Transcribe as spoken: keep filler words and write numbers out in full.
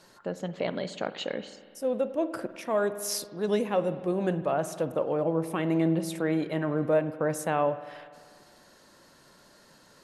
practice and family structures. So the book charts really how the boom and bust of the oil refining industry in Aruba and Curacao